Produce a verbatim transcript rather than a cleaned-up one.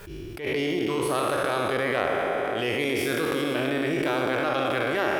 کہ دو سال تک کام کرے گا، لیکن اس نے تو تین مہینے میں ہی کام کرنا بند کر دیا.